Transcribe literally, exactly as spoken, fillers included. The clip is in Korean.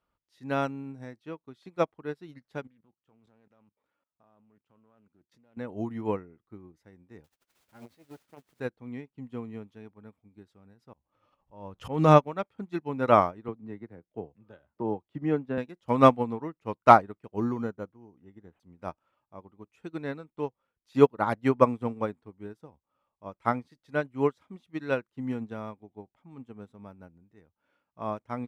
지난해죠. 그 싱가포르에서 일 차 미북 정상회담을 전후한 그 지난해 오, 유월 그 사이인데요. 당시 그 트럼프 대통령이 김정은 위원장에 보낸 공개 서한에서 어, 전화하거나 편지를 보내라 이런 얘기를 했고 네. 또 김 위원장에게 전화번호를 줬다 이렇게 언론에다도 얘기를 했습니다. 아, 그리고 최근에는 또 지역 라디오 방송과 인터뷰에서 어, 당시 지난 유월 삼십일 날 김 위원장하고 그 판문점에서 만났는데요. 어, 당시